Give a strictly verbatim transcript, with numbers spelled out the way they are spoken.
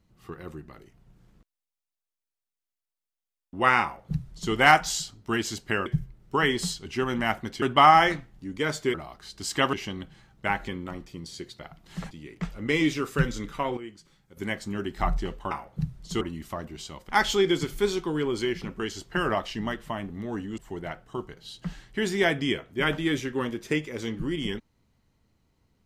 for everybody. Wow. So that's Brace's paradox. Brace, a German mathematician, by, you guessed it, paradox, discovered back in nineteen sixty-eight. Amaze your friends and colleagues at the next nerdy cocktail party. Wow. So do you find yourself? Actually, there's a physical realization of Brace's paradox you might find more useful for that purpose. Here's the idea. The idea is you're going to take as ingredient